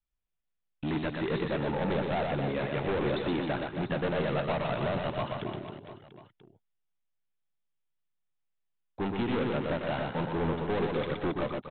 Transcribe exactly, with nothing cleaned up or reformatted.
Lisäksi esitän omia päätelmiä ja huolia siitä, mitä Venäjällä parhaillaan tapahtuu. Kun kirjoitan tätä, on kulunut puolitoista kuukautta